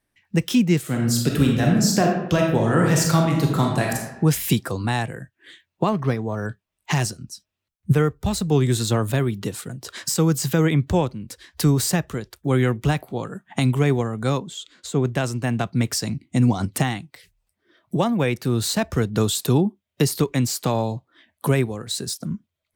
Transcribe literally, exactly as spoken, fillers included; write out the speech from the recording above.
The key difference between them is that black water has come into contact with fecal matter, while grey water hasn't. Their possible uses are very different, so it's very important to separate where your black water and grey water goes, so it doesn't end up mixing in one tank. One way to separate those two is to install grey water system.